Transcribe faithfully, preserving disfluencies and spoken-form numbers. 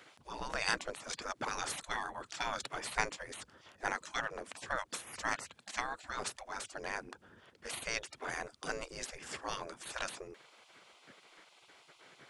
All of the entrances to the palace square were closed by sentries, and a cordon of troops stretched far across the western end, besieged by an uneasy throng of citizens.